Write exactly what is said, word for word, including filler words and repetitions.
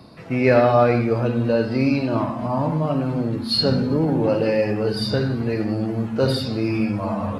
या अय्युहल्लज़ीना आमनू सल्लू अलैहि वसल्लिमू तस्लीमा।